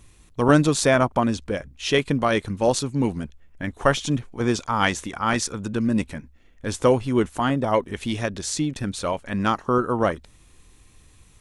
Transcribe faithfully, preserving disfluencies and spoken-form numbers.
Lorenzo sat up on his bed, shaken by a convulsive movement, and questioned with his eyes the eyes of the Dominican, as though he would find out if he had deceived himself and not heard aright.